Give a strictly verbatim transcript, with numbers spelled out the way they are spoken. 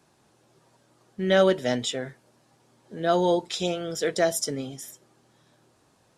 No adventure, no old kings or destinies.